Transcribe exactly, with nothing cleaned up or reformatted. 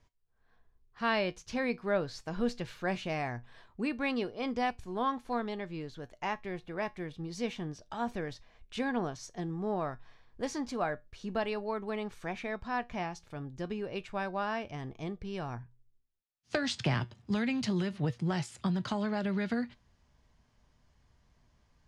Hi, it's Terry Gross, the host of Fresh Air. We bring you in-depth, long-form interviews with actors, directors, musicians, authors, journalists, and more. Listen to our Peabody Award-winning Fresh Air podcast from W H Y Y and N P R. Thirst Gap, learning to live with less on the Colorado River.